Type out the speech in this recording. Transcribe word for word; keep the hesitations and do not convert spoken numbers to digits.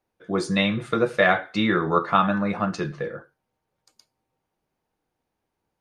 was named for the fact deer were commonly hunted there.